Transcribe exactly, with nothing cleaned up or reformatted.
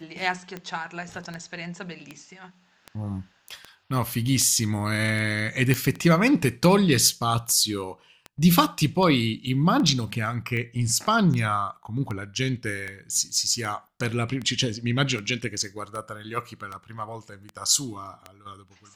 e a schiacciarla, è stata un'esperienza bellissima. Mm. No, fighissimo, eh, ed effettivamente toglie spazio. Difatti poi immagino che anche in Spagna comunque la gente si, si sia per la prima, cioè mi immagino gente che si è guardata negli occhi per la prima volta in vita sua, allora dopo quel